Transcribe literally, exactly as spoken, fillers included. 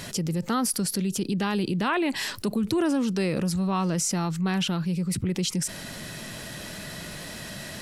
дев'ятнадцятого століття і далі, і далі, то культура завжди розвивалася в межах якихось політичних